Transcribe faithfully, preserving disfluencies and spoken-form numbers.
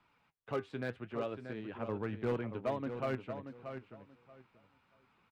Coach Sinets, would you rather see have a rebuilding development coach?